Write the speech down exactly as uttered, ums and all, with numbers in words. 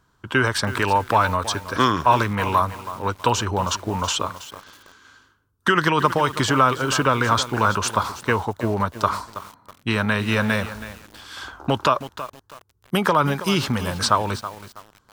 yhdeksän kiloa painoit sitten mm. alimmillaan, olit tosi huonossa kunnossa. Kylkiluita poikki, sydän, sydänlihastulehdusta, keuhkokuumetta, jne, jne. Mutta minkälainen ihminen sä olit